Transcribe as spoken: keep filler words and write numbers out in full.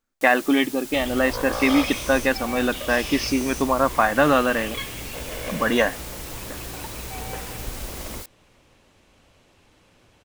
Calculate करके analyse करके भी कितना क्या समय लगता है, किस चीज़ में तुम्हारा फ़ायदा ज़्यादा रहेगा, बढ़िया है।